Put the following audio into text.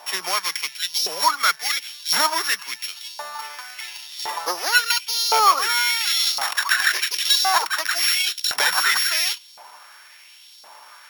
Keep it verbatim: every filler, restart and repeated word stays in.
Fais-moi votre plus beau. Roule ma poule, je vous écoute. Roule ma poule. Ah bah oui. Bah c'est ça.